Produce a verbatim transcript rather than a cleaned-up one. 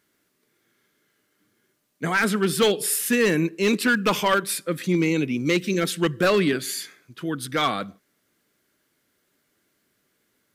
Now, as a result, sin entered the hearts of humanity, making us rebellious towards God.